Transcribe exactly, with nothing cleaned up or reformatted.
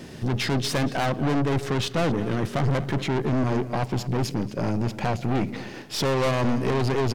the church sent out when they first started, and I found that picture in my office basement uh, this past week. So um, it was, it was